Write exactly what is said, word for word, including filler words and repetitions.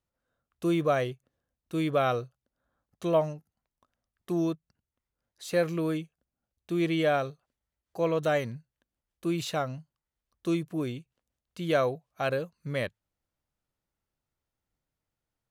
तुईबाई, तुईबाल, ट्लंक, टुट, सेरलुई, तुईरियाल, कल'डाइन, तुइशां, तुइपुई, तियाव आरो मेट।